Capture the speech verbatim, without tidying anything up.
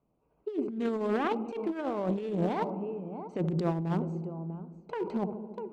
"You've no right to grow here," said the Dormouse. "Don't talk